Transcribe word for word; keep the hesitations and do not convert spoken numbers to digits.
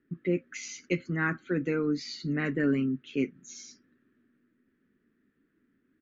Olympics if not for those meddling kids.